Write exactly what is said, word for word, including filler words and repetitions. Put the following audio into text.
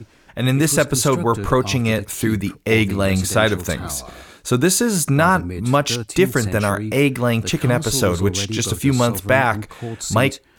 And in this episode, we're approaching it through the egg-laying side of things. So this is not much different than our egg-laying chicken episode, which just a few months back, Mike